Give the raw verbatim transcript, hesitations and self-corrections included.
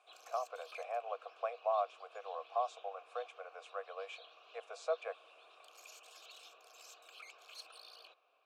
Competent to handle a complaint lodged with it or a possible infringement of this regulation. If the subject